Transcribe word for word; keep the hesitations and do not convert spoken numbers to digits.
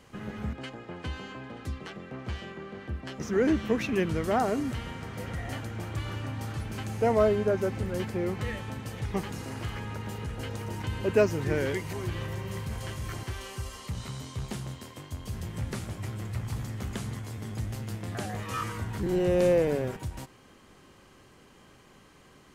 It's really pushing him around. Don't worry, he does that to me too. It doesn't hurt. Yeah.